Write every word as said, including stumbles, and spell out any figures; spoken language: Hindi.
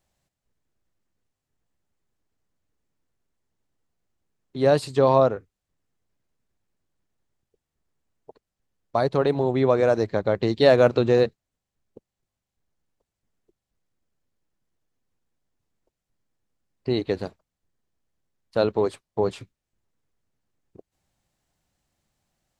यश जौहर। भाई थोड़ी मूवी वगैरह देखा कर, ठीक है, अगर तुझे। ठीक है, चल। चल पूछ पूछ।